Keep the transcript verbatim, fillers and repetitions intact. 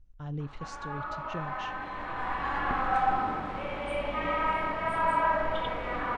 I leave history to judge.